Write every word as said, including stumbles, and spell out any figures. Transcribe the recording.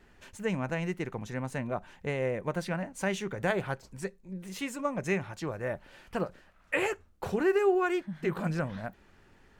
すでに話題に出ているかもしれませんが、えー、私がね最終回だいはちシーズンワンが全はちわで、ただえこれで終わりっていう感じなのね